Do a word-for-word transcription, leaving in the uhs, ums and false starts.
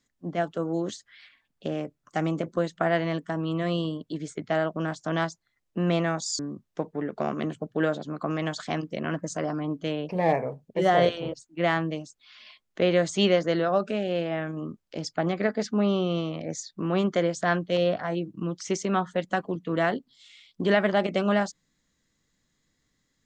de autobús, eh, también te puedes parar en el camino y, y visitar algunas zonas menos, mm, populo- como menos populosas, ¿no? Con menos gente, no necesariamente Claro, exacto. ciudades grandes. Pero sí, desde luego que mm, España creo que es muy, es muy interesante, hay muchísima oferta cultural. Yo la verdad que tengo la